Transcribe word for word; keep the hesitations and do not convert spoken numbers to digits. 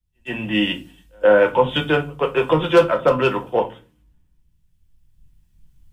in the uh, Constituent, Constituent Assembly report.